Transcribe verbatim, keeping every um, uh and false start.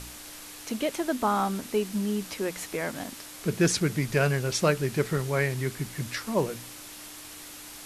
To get to the bomb, they'd need to experiment. But this would be done in a slightly different way, and you could control it.